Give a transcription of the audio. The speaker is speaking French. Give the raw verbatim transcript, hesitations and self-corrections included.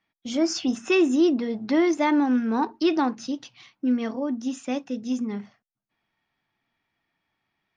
Je suis saisi de deux amendements identiques, numéros dix-sept et dix-neuf.